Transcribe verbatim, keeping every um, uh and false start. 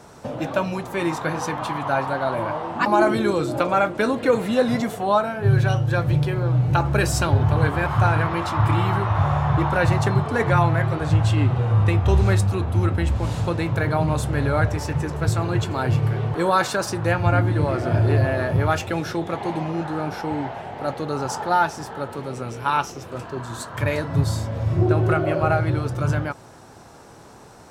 E tá muito feliz com a receptividade da galera. Tá maravilhoso, tá marav... pelo que eu vi ali de fora, eu já, já vi que tá pressão. Então o evento tá realmente incrível e pra gente é muito legal, né? Quando a gente tem toda uma estrutura pra gente poder entregar o nosso melhor, tenho certeza que vai ser uma noite mágica. Eu acho essa ideia maravilhosa. É, eu acho que é um show pra todo mundo, é um show para todas as classes, para todas as raças, para todos os credos. Então pra mim é maravilhoso trazer a minha